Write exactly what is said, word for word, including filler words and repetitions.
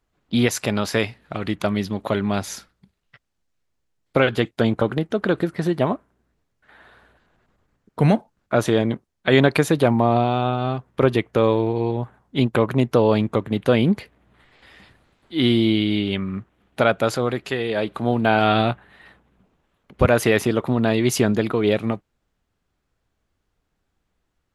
Y es que no sé ahorita mismo cuál más. Proyecto Incógnito, creo que es que se llama. ¿Cómo? Así, en- hay una que se llama Proyecto Incógnito o Incógnito inc y mm, trata sobre que hay como una, por así decirlo, como una división del gobierno